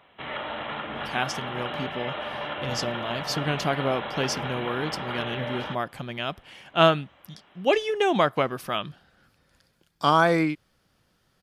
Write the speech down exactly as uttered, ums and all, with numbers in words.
casting real people in his own life. So we're going to talk about Place of No Words, and we got an interview with Mark coming up. Um, what do you know Mark Webber from? I